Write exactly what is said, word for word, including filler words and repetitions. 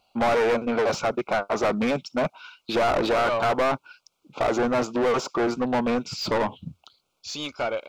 memória de aniversário de casamento, né? Já, já acaba fazendo as duas coisas no momento só. Sim, cara,